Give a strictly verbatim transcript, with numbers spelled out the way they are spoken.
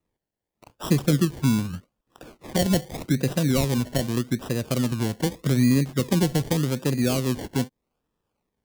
Substantivo feminino. Forma de precipitação de água no estado líquido segue a forma de vapor proveniente da condensação do vapor de água existente